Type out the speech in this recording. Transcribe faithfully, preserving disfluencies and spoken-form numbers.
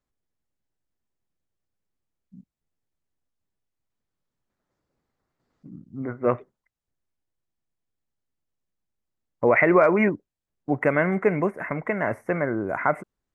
بالظبط. هو حلو قوي. وكمان ممكن، بص احنا ممكن نقسم الحفلة